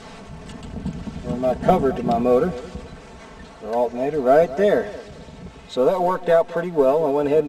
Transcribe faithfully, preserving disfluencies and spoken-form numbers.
or my cover to my motor, or alternator right there. So that worked out pretty well. I went ahead and